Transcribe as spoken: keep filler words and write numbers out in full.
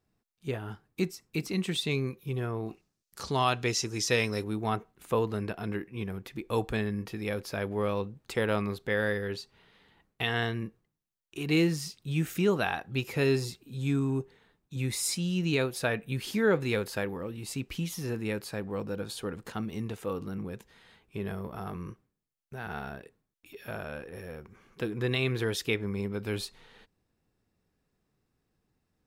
Yeah, it's it's interesting, you know, Claude basically saying like we want Fodlan to under, you know, to be open to the outside world, tear down those barriers. And it is, you feel that because you you see the outside, you hear of the outside world, you see pieces of the outside world that have sort of come into Fodlan with, you know, um uh, uh, uh the the names are escaping me, but there's